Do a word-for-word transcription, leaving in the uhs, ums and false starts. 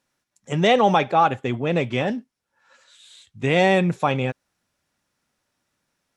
And then, oh my God, if they win again, then finance